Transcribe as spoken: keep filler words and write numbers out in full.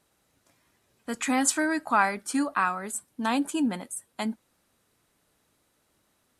The transfer required two hours, nineteen minutes and